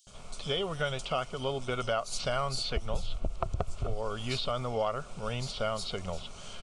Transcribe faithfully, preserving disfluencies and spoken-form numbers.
Today we're going to talk a little bit about sound signals for use on the water, marine sound signals.